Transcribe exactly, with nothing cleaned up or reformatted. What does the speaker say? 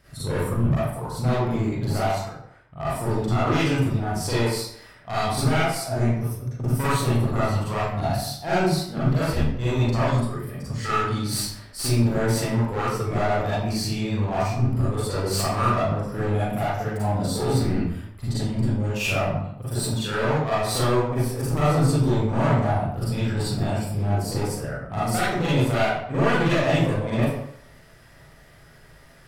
So from, of course, that would be a disaster uh, for the entire region, for the United States. Um, so that's, I think, the, the first thing the president to recognize. And, you know, he does get daily intelligence briefings. I'm sure he's seen the very same reports that we got out of N B C and the Washington Post this summer about North Korea manufacturing all missiles and continuing to enrich um, with this material. Uh, so if, if the president's simply ignoring that, there's a major disadvantage for the United States there. Um, the second thing is that in order to get anything, I mean, if